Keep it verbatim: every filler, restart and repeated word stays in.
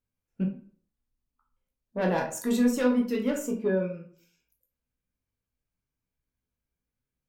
Voilà. Ce que j'ai aussi envie de te dire, c'est que